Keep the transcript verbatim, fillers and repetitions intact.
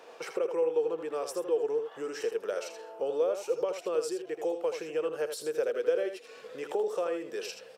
Baş prokurorluğunun binasına doğru yürüyüş ediblər. Onlar baş nazir Nikol Paşinyanın həbsini tələb edərək Nikol xaindir,